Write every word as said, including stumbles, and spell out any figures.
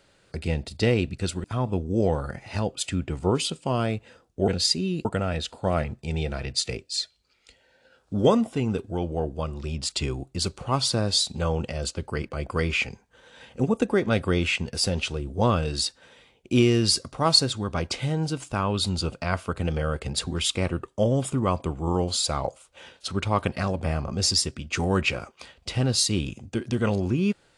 again today because we're how the war helps to diversify or going to see organized crime in the United States. One thing that World War One leads to is a process known as the Great Migration. And what the Great Migration essentially was is a process whereby tens of thousands of African Americans who were scattered all throughout the rural South, so we're talking Alabama, Mississippi, Georgia, Tennessee, they're, they're going to leave